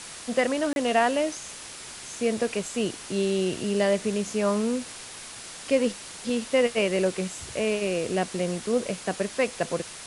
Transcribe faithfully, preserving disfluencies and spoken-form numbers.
En términos generales, siento que sí. Y, y la definición que dijiste de, de lo que es eh, la plenitud está perfecta, porque